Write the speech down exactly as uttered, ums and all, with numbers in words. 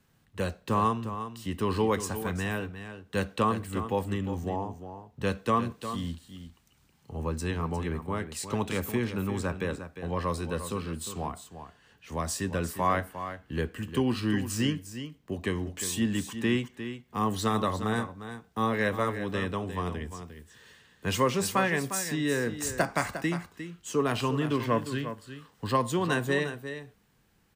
de Tom qui est toujours avec sa femelle, de Tom qui ne veut pas venir nous voir, de Tom qui, on va le dire en bon québécois, qui se contrefiche de nos appels. On va jaser de ça jeudi soir. Je vais essayer de le faire le plus tôt jeudi pour que vous puissiez l'écouter en vous endormant, en rêvant vos dindons vendredi. Ben, je vais juste faire un petit, euh, petit aparté sur la journée d'aujourd'hui. Aujourd'hui, on avait